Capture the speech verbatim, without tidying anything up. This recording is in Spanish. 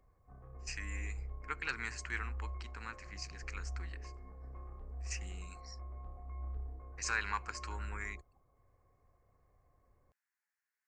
Sí, creo que las mías estuvieron un poquito más difíciles que las tuyas. Sí, esa del mapa estuvo muy...